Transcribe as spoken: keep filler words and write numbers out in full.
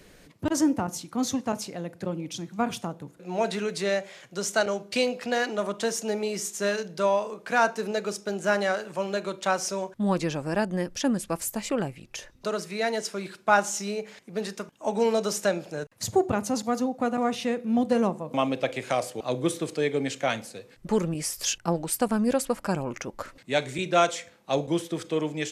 Prezentacji, konsultacji elektronicznych, warsztatów. Młodzi ludzie dostaną piękne, nowoczesne miejsce do kreatywnego spędzania wolnego czasu. Młodzieżowy radny Przemysław Stasiulewicz. Do rozwijania swoich pasji i będzie to ogólnodostępne. Współpraca z władzą układała się modelowo. Mamy takie hasło: Augustów to jego mieszkańcy. Burmistrz Augustowa Mirosław Karolczuk. Jak widać, Augustów to również